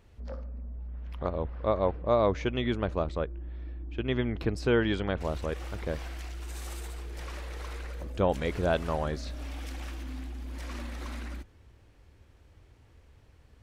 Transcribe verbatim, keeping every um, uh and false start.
Uh-oh, uh-oh, uh-oh, shouldn't have used my flashlight. Shouldn't even consider using my flashlight. Okay. Don't make that noise.